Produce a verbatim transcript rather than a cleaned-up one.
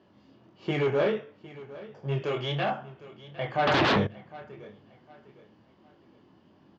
Hirudoid, Neutrogena, and Cartigain.